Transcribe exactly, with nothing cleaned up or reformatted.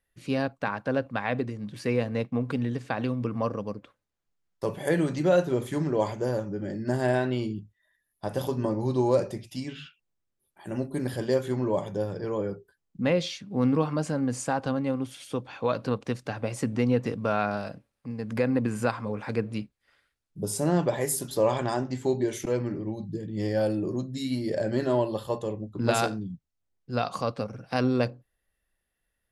فيها بتاع تلات معابد هندوسية هناك، ممكن نلف عليهم بالمرة برضو. طب حلو، دي بقى تبقى في يوم لوحدها بما انها يعني هتاخد مجهود ووقت كتير. احنا ممكن نخليها في يوم لوحدها، ايه رأيك؟ ماشي، ونروح مثلا من الساعة تمانية ونص الصبح وقت ما بتفتح، بحيث الدنيا تبقى نتجنب الزحمة والحاجات دي. بس انا بحس بصراحة انا عندي فوبيا شوية من القرود، يعني هي القرود دي آمنة ولا خطر؟ ممكن لا مثلا. لا، خطر قالك.